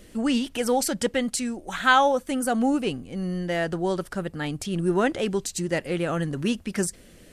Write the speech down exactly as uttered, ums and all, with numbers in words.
week is also dip into how things are moving in the, the world of COVID nineteen. We weren't able to do that earlier on in the week because